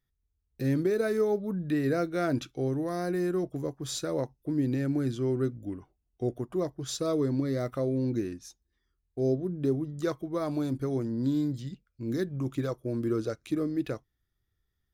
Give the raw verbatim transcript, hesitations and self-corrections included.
Embeera y'obudde eraga nti olwaleero okuva ku ssaawa kkumi n'emu ez'olweggulo okutuuka ku ssaawa emu ey'akawungeezi, obudde bujja kubaamu empewo nnyingi ng'eddukira ku mbiro za kilomita